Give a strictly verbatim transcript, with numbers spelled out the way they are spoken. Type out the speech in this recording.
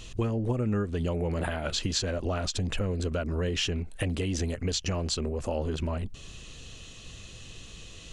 "Well, what a nerve the young woman has," he said at last in tones of admiration, and gazing at Miss Johnson with all his might.